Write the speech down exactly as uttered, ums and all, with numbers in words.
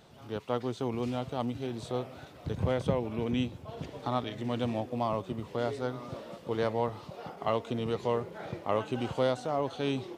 গ্ৰেপ্তাৰ কৰিছে উলনিয়াকে। আমি সেই দৃশ্য দেখুৱাই আছোঁ। আৰু উলনি থানাত ইতিমধ্যে মহকুমা আৰক্ষী বিষয়া আছে, কলিয়াবৰ আৰক্ষী নিৱেশৰ আৰক্ষী বিষয়া আছে, আৰু সেই